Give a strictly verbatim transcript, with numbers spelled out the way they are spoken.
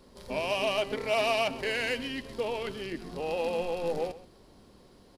По тропе никто не ходит.